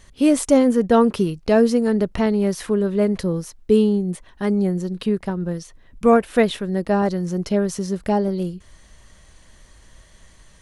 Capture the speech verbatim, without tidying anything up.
Here stands a donkey, dozing under panniers full of lentils, beans, onions and cucumbers, brought fresh from the gardens and terraces of Galilee.